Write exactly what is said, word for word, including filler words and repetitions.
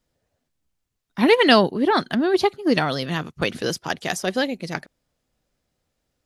I don't even know. We don't I mean, we technically don't really even have a point for this podcast, so I feel like I could talk